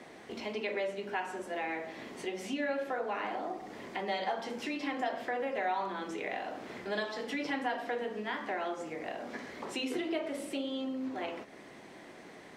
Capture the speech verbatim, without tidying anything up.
We tend to get residue classes that are sort of zero for a while, and then up to three times out further, they're all non-zero. And then up to three times out further than that, they're all zero. So you sort of get the same, like,